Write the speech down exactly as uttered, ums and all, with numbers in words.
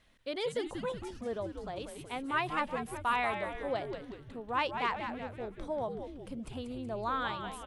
It is a quaint little place, and might have inspired the poet to write that beautiful poem containing the lines,